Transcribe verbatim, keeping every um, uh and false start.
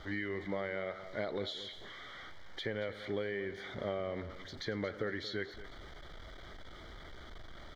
View of my uh, Atlas ten F lathe. Um, it's a ten by thirty-six.